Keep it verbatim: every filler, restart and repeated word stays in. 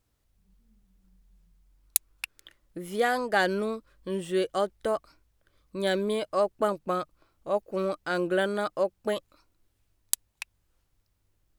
Vianganu nzue oto nyamie okpakpan okun anglana okpen.